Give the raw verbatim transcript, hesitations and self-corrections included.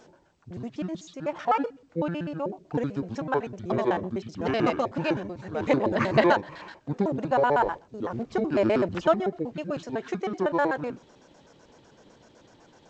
뉴진스의 하이보이로 그렇게 무슨 말인지 이해가 안 되시죠? 네, 그게 무슨 말이에요? 보통 우리가 양쪽에 무선형 보기고 있어서 휴대전화를